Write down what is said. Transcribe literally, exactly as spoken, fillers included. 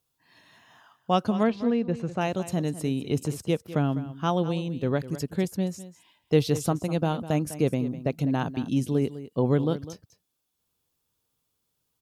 While commercially, the societal tendency is to skip from Halloween directly to Christmas, there's just something about Thanksgiving that cannot be easily overlooked.